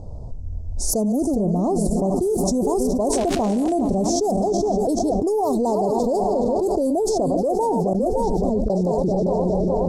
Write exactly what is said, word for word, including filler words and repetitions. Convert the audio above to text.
સમુદ્રમાં સ્ફટિક જેવા સ્પષ્ટ પાણીનું દ્રશ્ય એટલું આહલાદક છે કે તેને શબ્દોમાં વર્ણવી શકાય તેમ નથી.